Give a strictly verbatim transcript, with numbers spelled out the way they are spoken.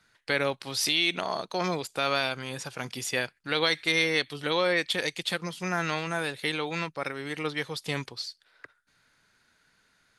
Pero pues sí, no, cómo me gustaba a mí esa franquicia. Luego hay que, pues luego eche- hay que echarnos una, ¿no? Una del Halo uno para revivir los viejos tiempos.